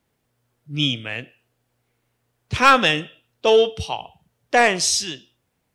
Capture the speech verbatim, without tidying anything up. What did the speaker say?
你们，他们都跑，但是